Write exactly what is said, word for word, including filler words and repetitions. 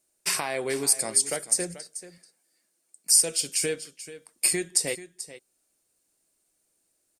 highway was constructed, such a trip could take